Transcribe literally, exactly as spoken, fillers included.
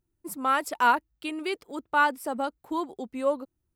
माछ आ किण्वित उत्पादसभक खूब उपयोग